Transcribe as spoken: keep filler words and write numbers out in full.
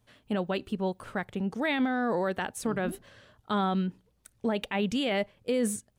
you know, white people correcting grammar or that sort mm-hmm. of um, like idea is